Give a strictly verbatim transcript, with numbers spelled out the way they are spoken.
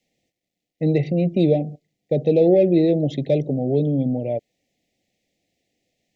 En definitiva, catalogó al video musical como bueno y memorable.